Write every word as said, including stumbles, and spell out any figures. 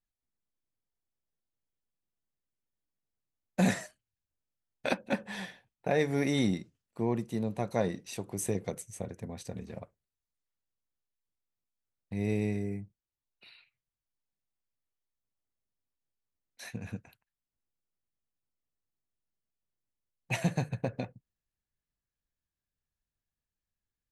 だいぶいい、クオリティの高い食生活されてましたね、じゃあ。ええ。